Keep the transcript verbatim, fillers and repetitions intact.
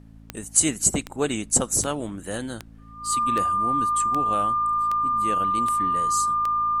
D tidet tikwal yettaḍsa umdan seg lehmum d twuɣa i d-iɣellin fell-as.